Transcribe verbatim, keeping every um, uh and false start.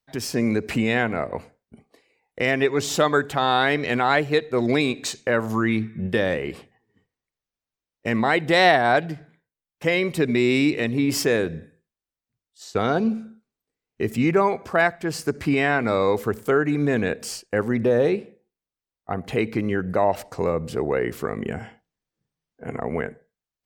practicing the piano. And it was summertime, and I hit the links every day. And my dad came to me, and he said, "Son, if you don't practice the piano for thirty minutes every day, I'm taking your golf clubs away from you." And I went,